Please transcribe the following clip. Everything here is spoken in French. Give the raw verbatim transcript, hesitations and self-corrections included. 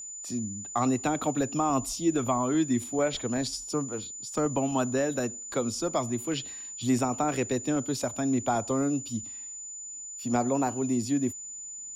en étant complètement entier devant eux, des fois, je suis comme, c'est un, c'est un bon modèle d'être comme ça, parce que des fois, je, je les entends répéter un peu certains de mes patterns, puis, puis ma blonde, elle roule des yeux, des fois.